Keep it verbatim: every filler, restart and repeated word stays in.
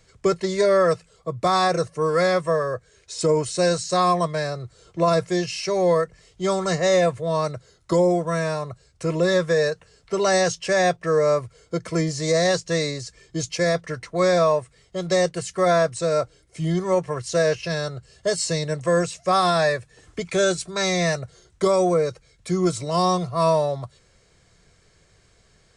but the earth abideth forever. So says Solomon, life is short, you only have one go-round to live it. The last chapter of Ecclesiastes is chapter twelve, and that describes a funeral procession as seen in verse five, because man goeth to his long home,